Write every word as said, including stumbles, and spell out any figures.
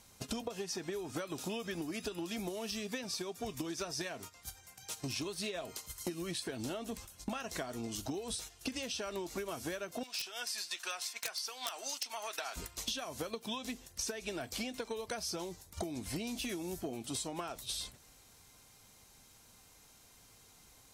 Tuba recebeu o Velo Clube no Ítalo Limonge e venceu por dois a zero. Josiel e Luiz Fernando marcaram os gols que deixaram o Primavera com chances de classificação na última rodada. Já o Velo Clube segue na quinta colocação com vinte e um pontos somados.